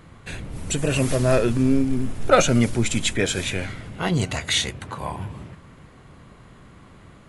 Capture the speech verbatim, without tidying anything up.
Przepraszam pana, proszę mnie puścić, śpieszę się. A nie tak szybko.